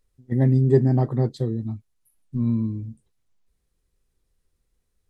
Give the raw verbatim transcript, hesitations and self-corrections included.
人間が人間でなくなっちゃうような。うん。